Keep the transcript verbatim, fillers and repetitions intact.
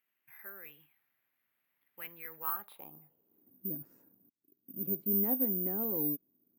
hurry when you're watching. Yes. Because you never know